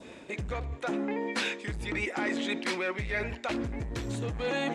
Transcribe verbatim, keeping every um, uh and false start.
Helicopter, you see the ice dripping where we enter. So baby,